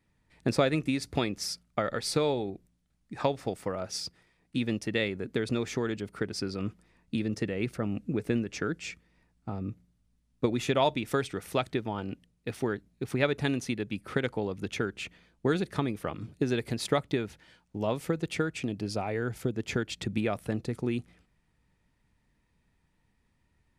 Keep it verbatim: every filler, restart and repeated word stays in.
And so I think these points are, are so helpful for us even today, that there's no shortage of criticism even today from within the church. Um, but we should all be first reflective on if we're if we have a tendency to be critical of the church, where is it coming from? Is it a constructive love for the church and a desire for the church to be authentically